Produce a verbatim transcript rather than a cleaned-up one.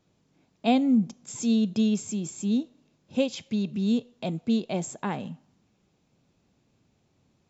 N C D C C H P B and P S I